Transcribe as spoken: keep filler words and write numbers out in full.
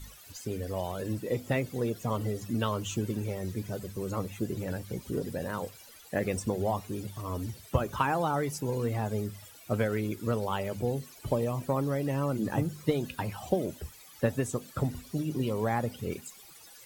seen at all. And it, thankfully, it's on his non-shooting hand, because if it was on his shooting hand, I think he would have been out against Milwaukee. Um, but Kyle Lowry is slowly having a very reliable playoff run right now, and I think, I hope that this completely eradicates